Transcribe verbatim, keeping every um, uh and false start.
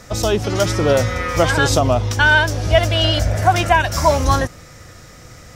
I'll say for the rest of the rest um, of the summer. Um, going to be probably down at Cornwall.